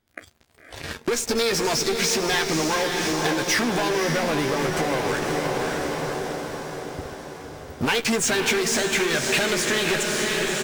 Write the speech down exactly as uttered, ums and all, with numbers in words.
This to me is the most interesting map in the world and the true vulnerability going forward. nineteenth century, century of chemistry gets